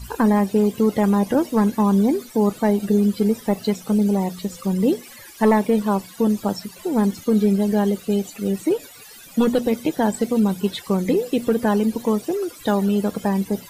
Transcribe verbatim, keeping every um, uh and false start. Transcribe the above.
అలాగే two tomatoes, one onion, four five green chillies cut చేసుకొని ఇందులో యాడ్ చేసుకోండి. అలాగే హాఫ్ స్పూన్ పసుపు, one spoon ginger garlic paste వేసి మూత పెట్టి కాసేపు మగ్గించుకోండి. ఇప్పుడు తాలింపు కోసం స్టవ్ మీద ఒక ప్యాన్ పెట్టి